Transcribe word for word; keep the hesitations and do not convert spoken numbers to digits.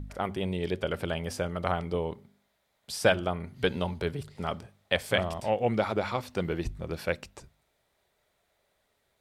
antingen nyligt eller för länge sedan, men det har ändå sällan be- någon bevittnad effekt. Ja, och om det hade haft en bevittnad effekt